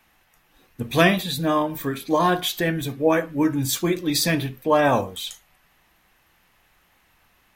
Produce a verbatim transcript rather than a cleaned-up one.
The plant is known for its large stems of white wood and sweetly scented flowers.